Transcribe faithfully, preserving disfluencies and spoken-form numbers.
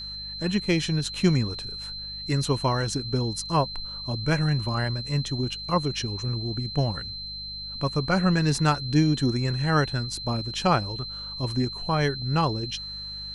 Education is cumulative, insofar as it builds up a better environment into which other children will be born. But the betterment is not due to the inheritance by the child of the acquired knowledge